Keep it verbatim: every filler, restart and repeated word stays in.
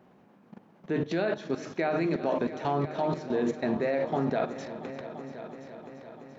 The judge was scowling about the town councillors and their conduct.